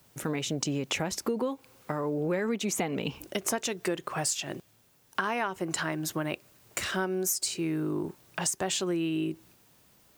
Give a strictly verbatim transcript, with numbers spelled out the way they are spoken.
information. Do you trust Google, or where would you send me? It's such a good question. I oftentimes, when it comes to especially